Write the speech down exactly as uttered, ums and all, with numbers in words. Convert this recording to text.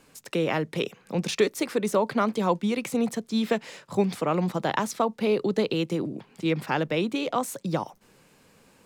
die G L P. Unterstützung für die sogenannte Halbierungsinitiative kommt vor allem von der S V P und der E D U. Die empfehlen beide als Ja.